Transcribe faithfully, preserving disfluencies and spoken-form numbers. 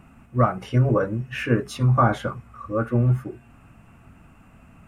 阮廷闻是清化省河中府。